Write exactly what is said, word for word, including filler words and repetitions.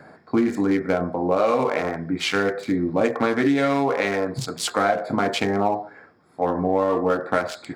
please leave them below, and be sure to like my video and subscribe to my channel for more WordPress tutorials.